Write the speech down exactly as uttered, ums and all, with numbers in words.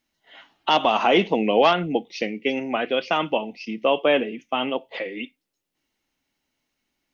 阿爸喺銅鑼灣木城徑買左三磅士多啤梨返屋企